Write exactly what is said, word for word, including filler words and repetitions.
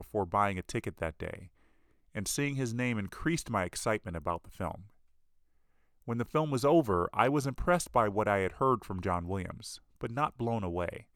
before buying a ticket that day, and seeing his name increased my excitement about the film. When the film was over, I was impressed by what I had heard from John Williams, but not blown away.